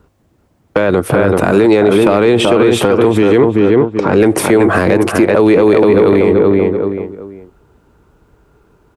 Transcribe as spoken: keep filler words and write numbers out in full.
فعلا فعلا اتعلمت يعني في شهرين الشغل اللي اشتغلتهم في جيم في جيم اتعلمت فيهم حاجات كتير قوي قوي قوي قوي قوي.